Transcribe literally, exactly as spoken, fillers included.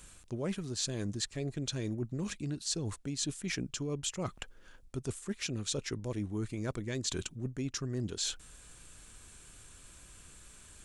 The weight of the sand this can contain would not in itself be sufficient to obstruct, but the friction of such a body working up against it would be tremendous.